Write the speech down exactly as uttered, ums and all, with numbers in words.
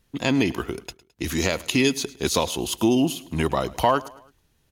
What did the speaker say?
and neighborhood. If you have kids, it's also schools, nearby parks,